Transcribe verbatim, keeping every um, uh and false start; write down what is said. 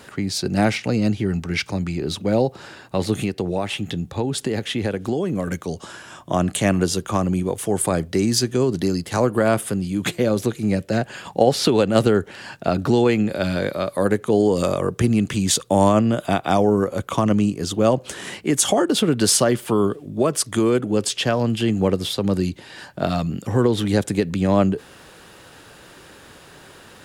increase nationally and here in British Columbia as well. I was looking at the Washington Post. They actually had a glowing article on Canada's economy about four or five days ago. The Daily Telegraph in the U K, I was looking at that. Also another uh, glowing uh, article uh, or opinion piece on uh, our economy as well. It's hard to sort of decipher what's good, what's challenging, what are the, some of the um, hurdles we have to get beyond.